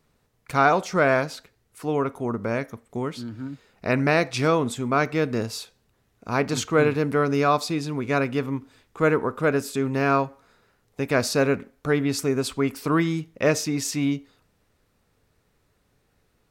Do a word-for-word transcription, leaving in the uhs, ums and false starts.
Kyle Trask, Florida quarterback, of course, mm-hmm. and Mac Jones, who, my goodness, I discredited mm-hmm. him during the offseason. We got to give him credit where credit's due now. I think I said it previously this week. Three S E C